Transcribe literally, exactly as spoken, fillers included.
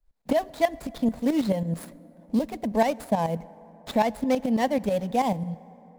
Don't jump to conclusions. Look at the bright side. Try to make another date again.